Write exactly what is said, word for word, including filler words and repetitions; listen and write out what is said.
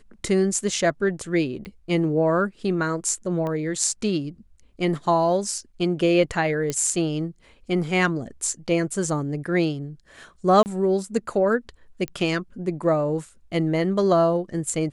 tunes the shepherd's reed. In war he mounts the warrior's steed. In halls, in gay attire is seen. In hamlets, dances on the green. Love rules the court, the camp, the grove, and men below and saints